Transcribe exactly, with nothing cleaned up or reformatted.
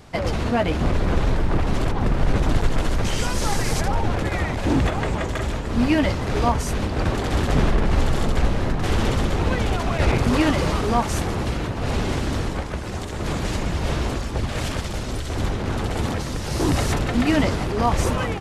Ready. Unit lost. Unit lost. Unit lost.